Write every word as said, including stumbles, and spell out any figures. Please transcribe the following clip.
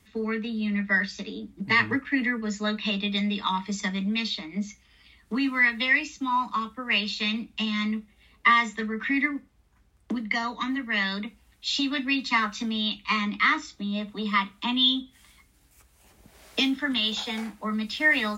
for the university. That mm-hmm. recruiter was located in the Office of Admissions. We were a very small operation, and as the recruiter would go on the road, she would reach out to me and ask me if we had any information or materials